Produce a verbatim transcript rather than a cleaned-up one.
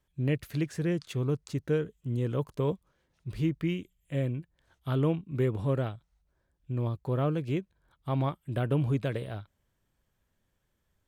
ᱱᱮᱴᱯᱷᱞᱤᱠᱥ ᱨᱮ ᱪᱚᱞᱚᱛ ᱪᱤᱛᱟᱹᱨ ᱧᱮᱞ ᱚᱠᱛᱚ ᱵᱷᱤ ᱯᱤ ᱮᱱ ᱟᱞᱚᱢ ᱵᱮᱵᱚᱦᱟᱨᱼᱟ ᱾ ᱱᱚᱣᱟ ᱠᱚᱨᱟᱣ ᱞᱟᱹᱜᱤᱫ ᱟᱢᱟᱜ ᱰᱟᱸᱰᱚᱢ ᱦᱩᱭ ᱫᱟᱲᱮᱭᱟᱜᱼᱟ ᱾